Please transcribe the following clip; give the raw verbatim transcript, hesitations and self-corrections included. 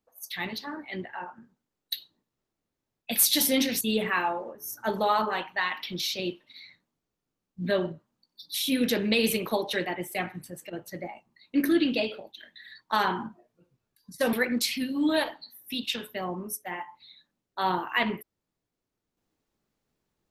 Chinatown, and um, it's just interesting to see how a law like that can shape the huge, amazing culture that is San Francisco today, including gay culture. Um, so I've written two feature films that uh, I'm